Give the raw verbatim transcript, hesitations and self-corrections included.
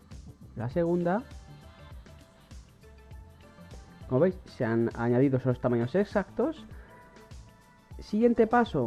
La segunda, como veis, se han añadido esos tamaños exactos. Siguiente paso,